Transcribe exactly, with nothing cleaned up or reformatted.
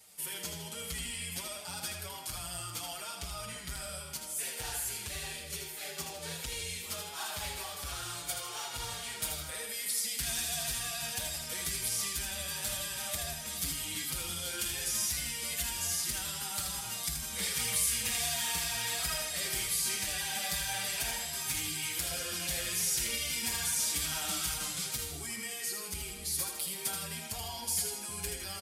Fait bon de vivre avec entrain dans la bonne humeur. C'est la ciné qui fait bon de vivre avec entrain dans la bonne humeur. Et vive ciné, et vive ciné, vive les cinéciens. Et vive ciné, et vive ciné, vive les cinéciens. Oui mes amis, soit qui mal y pense, nous dégradons.